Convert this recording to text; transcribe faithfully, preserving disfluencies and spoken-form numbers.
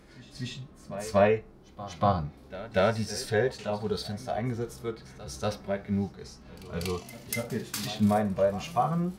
zwischen zwei Sparren. Da dieses Feld, da wo das Fenster eingesetzt wird, dass das breit genug ist. Also ich habe jetzt zwischen meinen beiden Sparren